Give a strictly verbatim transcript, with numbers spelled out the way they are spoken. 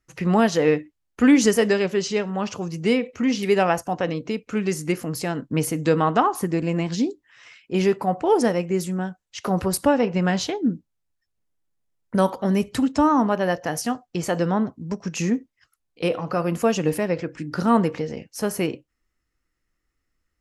Puis moi, je, plus j'essaie de réfléchir, moins je trouve d'idées, plus j'y vais dans la spontanéité, plus les idées fonctionnent. Mais c'est demandant, c'est de l'énergie. Et je compose avec des humains. Je ne compose pas avec des machines. Donc, on est tout le temps en mode adaptation et ça demande beaucoup de jus. Et encore une fois, je le fais avec le plus grand des plaisirs. Ça, c'est